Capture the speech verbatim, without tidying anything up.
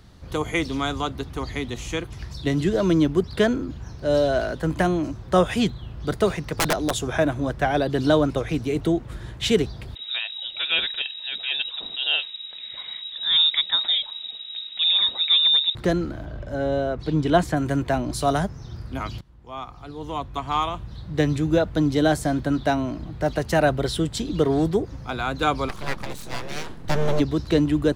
Tauhid ma dhadd at-tauhid asy-syirk. Dan juga menyebutkan uh, tentang tauhid, bertauhid kepada Allah Subhanahu wa taala dan lawan tauhid yaitu syirik. Kan uh, penjelasan tentang salat. Naam. Wa al-wudhu' at-taharah, dan juga penjelasan tentang tata cara bersuci, berwudu. Al-adab wal akhlaq al-islamiyah, dan menyebutkan juga